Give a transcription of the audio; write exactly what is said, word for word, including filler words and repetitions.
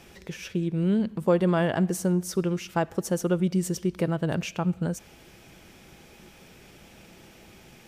geschrieben. Wollt ihr mal ein bisschen zu dem Schreibprozess oder wie dieses Lied generell entstanden ist?